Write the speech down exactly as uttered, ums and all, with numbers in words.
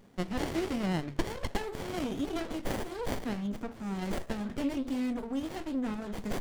Amen. Okay, you know, it's so funny because um, and again, we have acknowledged this